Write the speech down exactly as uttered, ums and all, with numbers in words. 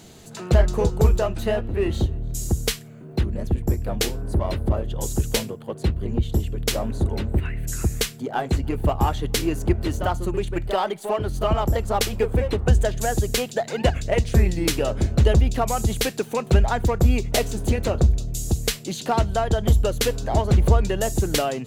Der Kuckuck am Teppich. Du nennst mich Big Gambo, zwar falsch ausgesprochen, doch trotzdem bring ich dich mit Gams um. Die einzige Verarsche, die es gibt, ist, dass du mich mit gar nichts von den Standard-Decks hab ich gefickt. Du bist der schwerste Gegner in der Entry-Liga. Denn wie kann man sich bitte fronten, wenn ein von die existiert hat? Ich kann leider nicht mehr spitten, außer die folgende letzte Line.